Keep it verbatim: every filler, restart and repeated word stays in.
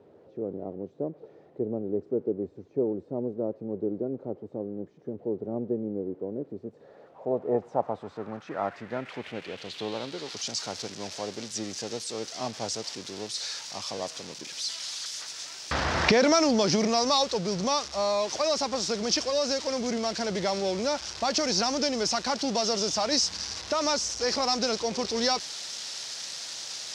შევანი აღმოჩნდა გერმანელი ექსპერტების რჩეული სამოცდაათი მოდელიდან ქართულ სავლენებში ჩვენ მხოლოდ რამდენიმე ვიტონებთ, ისიც მხოლოდ ერთ საფასო სეგმენტში ათიდან თხუთმეტი ათას დოლარამდე, როგორც ჩანს ქართველი მომხმარებელი ძირითადად სწორედ ამ ფასად ყიდულობს ახალ ავტომობილებს. გერმანულმა ჟურნალმა ავტობილდმა ყველა საფასო სეგმენტში ყველაზე ეკონომიური მანქანები გამოავლინა, მათ შორის რამოდენიმე საქართველოს ბაზარზეც არის და მას ეხლა რამდენად კომფორტულია